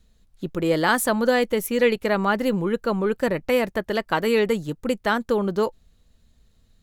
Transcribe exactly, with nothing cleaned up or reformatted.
இப்படியெல்லாம் சமுதாயத்தை சீரழிக்கிற மாதிரி முழுக்க முழுக்க ரெட்டை அர்த்தத்துல கதை எழுத எப்படித்தான் தோணுதோ?